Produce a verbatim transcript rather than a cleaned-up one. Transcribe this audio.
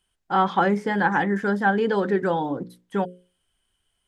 呃好一些呢，还是说像 Lido 这种这种